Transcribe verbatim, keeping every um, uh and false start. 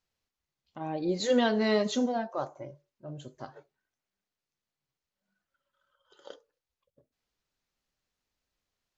아, 이 주면은 충분할 것 같아. 너무 좋다.